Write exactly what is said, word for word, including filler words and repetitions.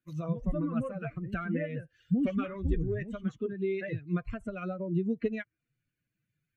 فما مصالح نتاع ناس، فما رونديفوات، فما شكون اللي ما تحصل على رونديفو كان